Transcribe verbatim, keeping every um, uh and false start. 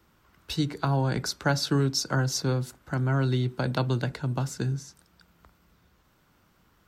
Peak hour express routes are served primarily by double-decker buses.